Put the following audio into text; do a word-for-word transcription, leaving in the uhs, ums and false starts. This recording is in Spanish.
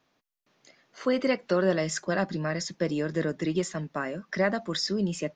Fue director de la Escuela Primaria Superior de Rodríguez Sampaio, creada por su iniciativa.